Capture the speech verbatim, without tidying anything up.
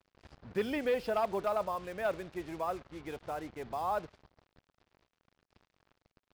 दिल्ली में शराब घोटाला मामले में अरविंद केजरीवाल की गिरफ्तारी के बाद